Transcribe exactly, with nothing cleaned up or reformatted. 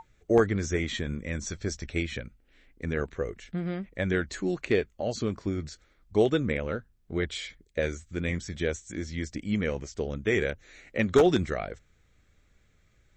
organization and sophistication in their approach. Mm-hmm. And their toolkit also includes Golden Mailer, which, as the name suggests, is used to email the stolen data, and Golden Drive,